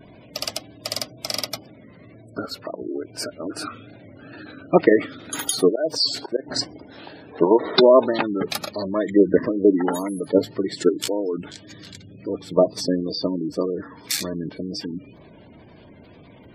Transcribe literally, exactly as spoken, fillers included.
That's probably what it sounds. Okay, so that's fixed. The raw band that I might do a different video on, but that's pretty straightforward. It looks about the same as some of these other Remingtons. And